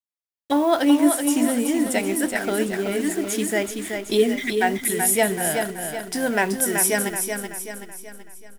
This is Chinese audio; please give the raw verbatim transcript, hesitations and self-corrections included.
哦，诶，可是其实你是讲也是可以耶，就是其实也还蛮指向的，就是蛮指向的。